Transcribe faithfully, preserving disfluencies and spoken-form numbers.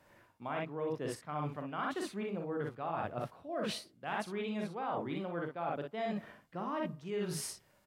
My growth has come from not just reading the Word of God. Of course, that's reading as well, reading the Word of God. But then God gives